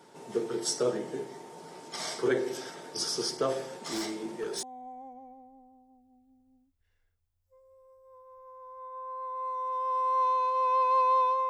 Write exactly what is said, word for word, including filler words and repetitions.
да представите проект за състав и